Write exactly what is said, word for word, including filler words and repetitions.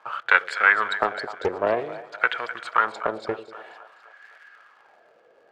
Ach, der zweiundzwanzigster Mai zweitausendzweiundzwanzig.